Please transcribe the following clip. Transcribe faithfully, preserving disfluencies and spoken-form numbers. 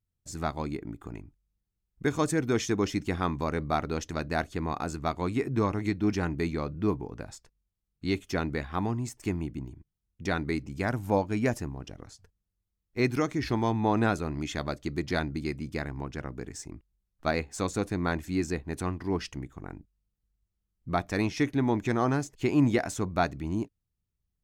از وقایع می‌کنیم. به خاطر داشته باشید که همواره برداشت و درک ما از وقایع دارای دو جنبه یا دو بعد است. یک جنبه همانی است که می‌بینیم. جنبه دیگر واقعیت ماجراست. ادراک شما مانع از آن می‌شود که به جنبه دیگر ماجرا برسیم و احساسات منفی ذهنتان رشد می‌کنند. بدترین شکل ممکن آن است که این یأس و بدبینی